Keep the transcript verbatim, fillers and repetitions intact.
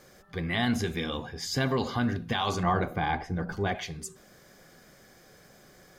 Bonanzaville has several hundred thousand artifacts in their collections.